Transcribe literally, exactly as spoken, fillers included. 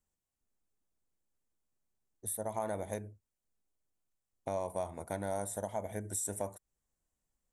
الصراحة أنا بحب. اه فاهمك، أنا الصراحة بحب الصيف أكتر.